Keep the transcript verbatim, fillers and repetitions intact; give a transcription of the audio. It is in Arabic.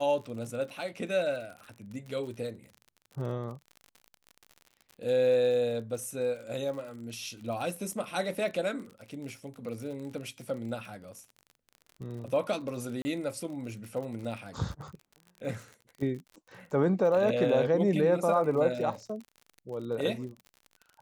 ونزلات حاجه كده هتديك جو تاني يعني. اه آه، بس آه، هي م- مش لو عايز تسمع حاجه فيها كلام اكيد مش فونك برازيلي، ان انت مش هتفهم منها حاجه اصلا. امم اتوقع البرازيليين نفسهم مش بيفهموا منها حاجه. اكيد. طب انت رأيك آه، الاغاني اللي ممكن هي طالعة مثلا دلوقتي آه، احسن ولا ايه القديمة؟